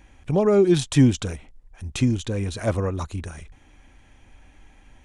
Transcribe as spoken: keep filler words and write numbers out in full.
Tomorrow is Tuesday, and Tuesday is ever a lucky day.